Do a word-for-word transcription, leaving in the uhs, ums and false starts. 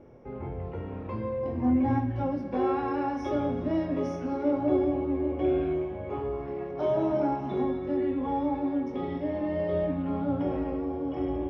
And the night goes by so very slow. Oh, I hope that it won't end low.